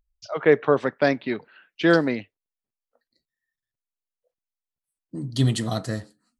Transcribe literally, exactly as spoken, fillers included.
Okay, perfect. Thank you. Jeremy. Give me Javonte.